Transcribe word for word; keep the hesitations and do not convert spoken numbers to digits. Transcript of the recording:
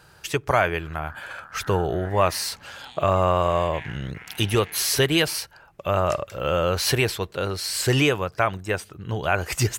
Правильно, что у вас э, идет срез, э, срез вот слева, там, где, ну, где